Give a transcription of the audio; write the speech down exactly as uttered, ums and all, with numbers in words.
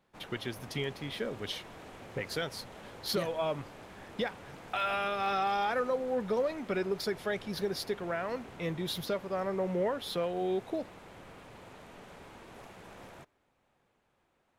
which is the T N T show, which makes sense. So, yeah, um, yeah. Uh, I don't know where we're going, but it looks like Frankie's going to stick around and do some stuff with Honor No More, so cool.